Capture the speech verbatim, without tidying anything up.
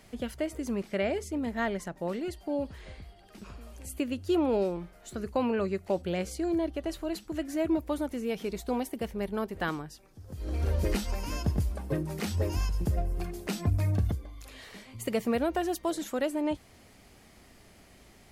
για αυτές τις μικρές ή μεγάλες απώλειες που στη δική μου, στο δικό μου λογικό πλαίσιο είναι αρκετές φορές που δεν ξέρουμε πώς να τις διαχειριστούμε στην καθημερινότητά μας. Στην καθημερινότητά σας πόσες φορές δεν έχει